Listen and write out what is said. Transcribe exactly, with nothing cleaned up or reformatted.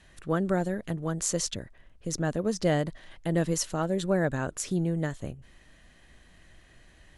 one brother and one sister. His mother was dead, and of his father's whereabouts he knew nothing.